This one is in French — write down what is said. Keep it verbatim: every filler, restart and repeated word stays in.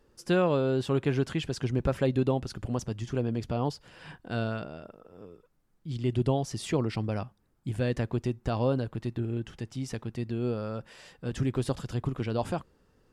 euh, sur lequel je triche parce que je mets pas Fly dedans, parce que pour moi c'est pas du tout la même expérience. Euh, il est dedans, c'est sûr, le Shambhala. Il va être à côté de Taron, à côté de Toutatis, à côté de euh, euh, tous les coasters très très cool que j'adore faire.